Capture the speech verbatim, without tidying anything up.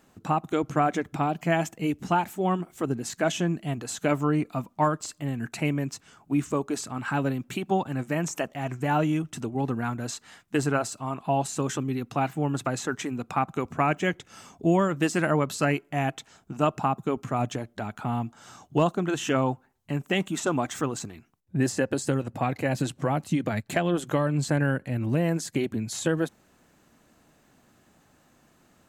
The PopGo Project podcast, a platform for the discussion and discovery of arts and entertainment. We focus on highlighting people and events that add value to the world around us. Visit us on all social media platforms by searching The PopGo Project or visit our website at the popgo project dot com. Welcome to the show, and thank you so much for listening. This episode of the podcast is brought to you by Keller's Garden Center and Landscaping Service.